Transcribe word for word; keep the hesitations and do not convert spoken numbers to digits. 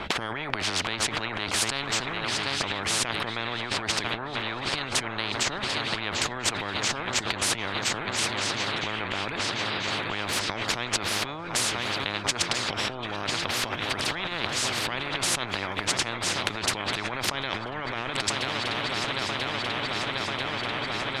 Prairie, which is basically the extension, the extension of our Sacramento Eucharistic worldview into nature. And we have tours of our church. You can see our church, learn about it. We have all kinds of food, and just a whole lot of fun for three days, Friday to Sunday, August tenth to the twelfth. You want to find out more about it? There's more about it.